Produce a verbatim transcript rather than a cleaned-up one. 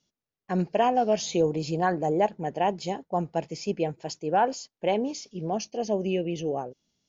Emprar la versió original del llargmetratge quan participi en festivals, premis i mostres audiovisuals.